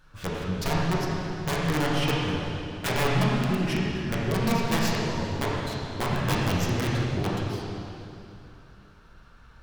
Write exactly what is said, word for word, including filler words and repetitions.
For containers and transshipment, they have no illusion that one is vessel on the waters, one in the insulated waters.